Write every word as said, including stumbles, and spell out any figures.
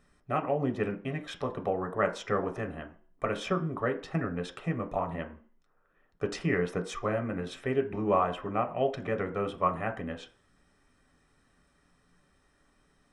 Not only did an inexplicable regret stir within him, but a certain great tenderness came upon him. The tears that swam in his faded blue eyes were not altogether those of unhappiness,